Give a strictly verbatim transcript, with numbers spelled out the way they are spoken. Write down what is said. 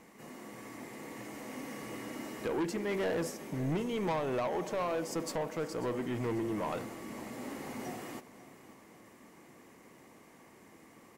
Der Ultimaker ist minimal lauter als der Soundtracks, aber wirklich nur minimal.